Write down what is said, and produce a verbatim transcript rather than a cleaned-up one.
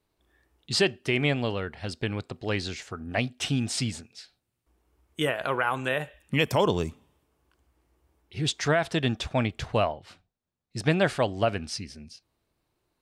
You said Damian Lillard has been with the Blazers for nineteen seasons. Yeah, around there. Yeah, totally. He was drafted in twenty twelve. He's been there for eleven seasons.